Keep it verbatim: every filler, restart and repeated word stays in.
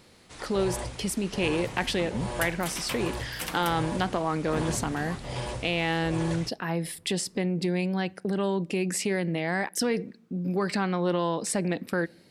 closed Kiss Me Kate, actually right across the street, um, not that long ago in the summer. And I've just been doing like little gigs here and there. So I worked on a little segment for